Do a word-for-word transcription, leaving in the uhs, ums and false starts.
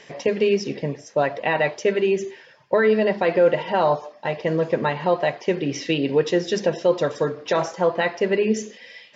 activities, you can select add activities, or even if I go to health, I can look at my health activities feed, which is just a filter for just health activities.